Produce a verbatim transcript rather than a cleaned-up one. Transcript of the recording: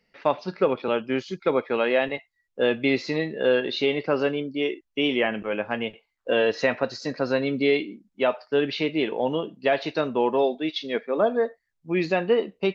şeffaflıkla bakıyorlar, dürüstlükle bakıyorlar. Yani e, birisinin e, şeyini kazanayım diye değil, yani böyle hani e, sempatisini kazanayım diye yaptıkları bir şey değil. Onu gerçekten doğru olduğu için yapıyorlar ve bu yüzden de pek